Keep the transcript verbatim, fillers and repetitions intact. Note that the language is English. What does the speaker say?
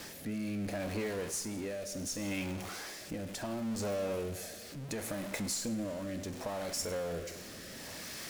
being kind of here at C E S and seeing, you know, tons of different consumer-oriented products that are